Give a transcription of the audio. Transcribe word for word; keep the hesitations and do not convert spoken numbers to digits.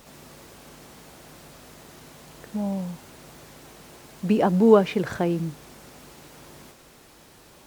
כמו ביעבוע של חיים.